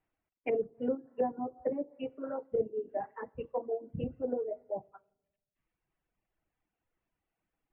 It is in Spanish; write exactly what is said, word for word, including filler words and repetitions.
El club ganó tres títulos de liga, así como un título de copa.